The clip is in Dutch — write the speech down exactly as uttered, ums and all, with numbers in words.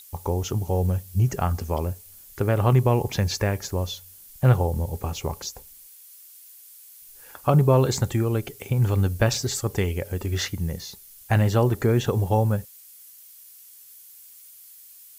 maar koos om Rome niet aan te vallen, terwijl Hannibal op zijn sterkst was en Rome op haar zwakst. Hannibal is natuurlijk een van de beste strategen uit de geschiedenis en hij zal de keuze om Rome